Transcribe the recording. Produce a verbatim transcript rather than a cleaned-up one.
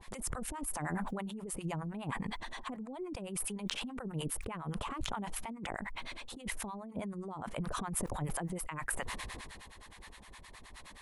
This professor, when he was a young man, had one day seen a chambermaid's gown catch on a fender. He had fallen in love in consequence of this accident.